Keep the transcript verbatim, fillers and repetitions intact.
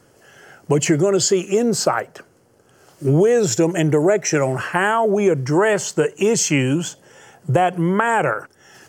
But you're going to see insight, wisdom, and direction on how we address the issues that matter.